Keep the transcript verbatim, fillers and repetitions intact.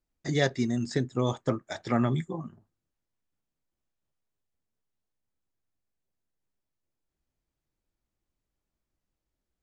Allá tienen centro astro- astronómico, ¿no?